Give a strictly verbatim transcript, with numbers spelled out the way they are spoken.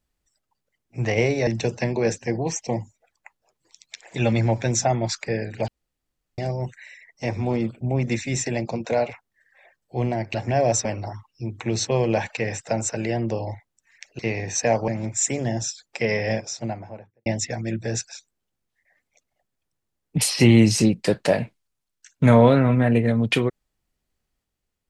De ella yo tengo este gusto y lo mismo pensamos que los miedo es muy, muy difícil encontrar una que las nuevas suena, incluso las que están saliendo, que sea buen cines, que es una mejor experiencia mil veces. Sí, sí, total. No, no me alegra mucho.